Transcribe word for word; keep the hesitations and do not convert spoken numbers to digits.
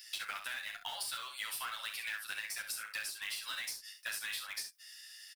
about that. And also, you'll find a link in there for the next episode of Destination Linux. Destination Linux